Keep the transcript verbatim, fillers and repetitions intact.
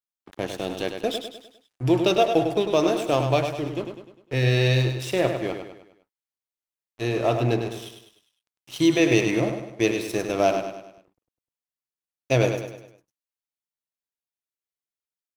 başlanacaktır. Burada da okul bana şu an başvurdum. Ee, şey yapıyor. Ee, adı nedir? Hibe veriyor. Verirse ya da ver. Evet.